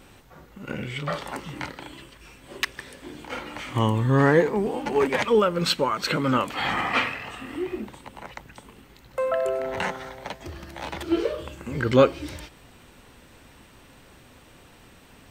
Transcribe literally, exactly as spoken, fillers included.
All right, well, we got eleven spots coming up. Good luck.